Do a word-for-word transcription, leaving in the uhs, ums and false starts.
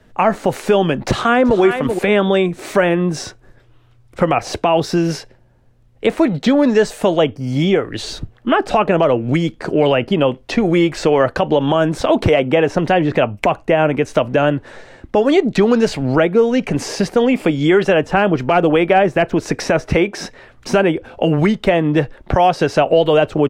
our fulfillment, time, time away from away. family, friends, from our spouses. If we're doing this for like years, I'm not talking about a week or like, you know, two weeks or a couple of months. Okay, I get it. Sometimes you just got to buck down and get stuff done. But when you're doing this regularly, consistently for years at a time, which by the way, guys, that's what success takes. It's not a, a weekend process, although that's what we're